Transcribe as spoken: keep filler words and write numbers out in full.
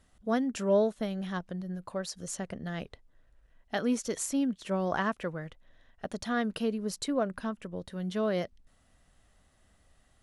One droll thing happened in the course of the second night. At least it seemed droll afterward. At the time, Katie was too uncomfortable to enjoy it.